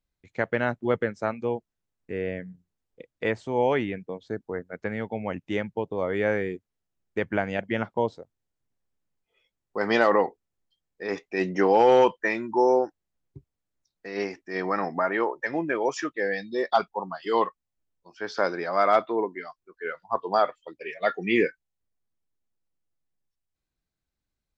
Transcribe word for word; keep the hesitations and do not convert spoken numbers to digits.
Es que apenas estuve pensando eh, eso hoy, entonces pues no he tenido como el tiempo todavía de, de planear bien las cosas. Pues mira, bro, este, yo tengo, este, bueno, varios, tengo un negocio que vende al por mayor, entonces saldría barato lo que, va- lo que vamos a tomar, faltaría la comida.